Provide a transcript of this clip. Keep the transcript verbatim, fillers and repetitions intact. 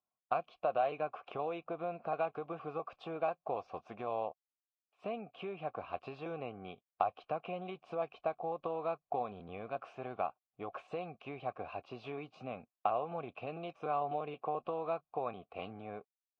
秋田大学教育文化学部附属中学校卒業。せんきゅうひゃくはちじゅうねんに秋田県立秋田高等学校に入学するが、翌せんきゅうひゃくはちじゅういちねん、青森県立青森高等学校に転入。